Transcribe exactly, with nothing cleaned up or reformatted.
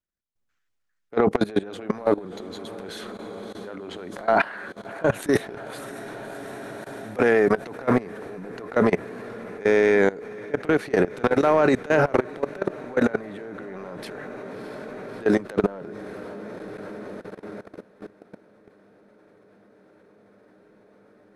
Pero pues yo ya soy mago, entonces pues ya lo soy. Ah, sí. Hombre, me toca a mí, me toca a mí. Eh, ¿qué prefiere? ¿Tener la varita de Harry Potter o el anillo de Green Lantern? Del Linterna Verde.